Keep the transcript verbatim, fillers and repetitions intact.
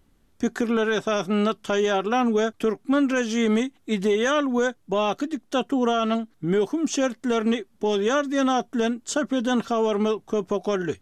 Pikirler esasında tayyarlan we Türkmen rejimi ideal we Baky diktaturanyň möhüm şertlerini bozýar diýen atlan çap eden habarmy köp okurly.